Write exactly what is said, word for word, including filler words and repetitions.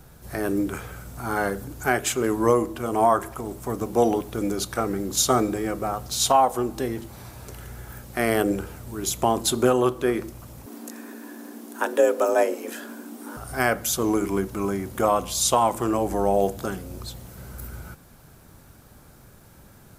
And I actually wrote an article for the Bulletin this coming Sunday about sovereignty and responsibility. I do believe, I absolutely believe, God's sovereign over all things.